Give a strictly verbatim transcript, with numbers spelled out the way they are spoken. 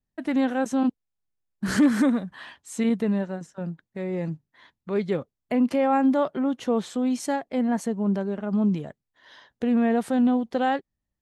Tenías razón. Sí, tienes razón. Qué bien. Voy yo. ¿En qué bando luchó Suiza en la Segunda Guerra Mundial? Primero fue neutral.